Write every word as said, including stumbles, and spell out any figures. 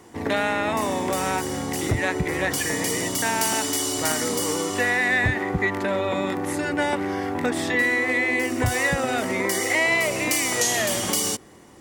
顔はキラキラしたまるで一つの星のように